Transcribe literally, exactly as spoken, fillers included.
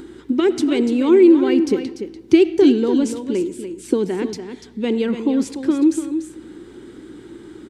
But when you're invited, take the lowest place so that when your host comes,